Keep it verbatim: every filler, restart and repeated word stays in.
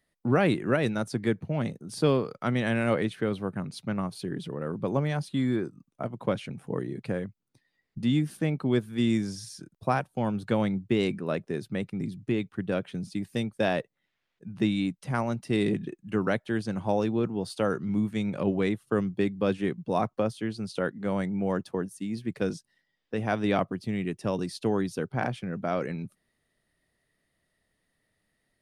Right, right, and that's a good point. So, I mean, I know H B O is working on spin-off series or whatever, but let me ask you, I have a question for you, okay? Do you think with these platforms going big like this, making these big productions, do you think that the talented directors in Hollywood will start moving away from big budget blockbusters and start going more towards these because they have the opportunity to tell these stories they're passionate about? And